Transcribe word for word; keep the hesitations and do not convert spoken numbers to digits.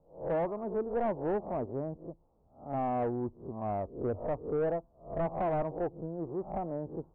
mas ele gravou com a gente a última terça-feira para falar um pouquinho justamente